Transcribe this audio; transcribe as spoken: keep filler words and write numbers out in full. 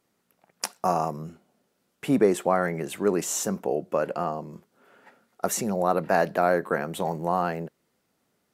um, P-base wiring is really simple, but um, I've seen a lot of bad diagrams online.